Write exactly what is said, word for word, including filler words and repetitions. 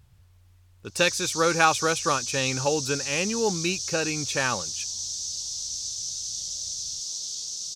The Texas Roadhouse restaurant chain holds an annual meat cutting challenge.